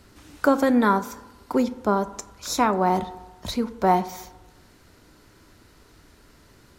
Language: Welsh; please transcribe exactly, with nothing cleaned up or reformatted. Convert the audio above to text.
Gofynnodd, gwybod, llawer, rhywbeth.